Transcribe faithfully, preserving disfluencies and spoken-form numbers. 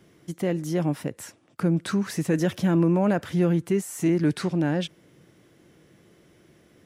J'hésitais à le dire en fait, comme tout. C'est-à-dire qu'il y a un moment, la priorité, c'est le tournage.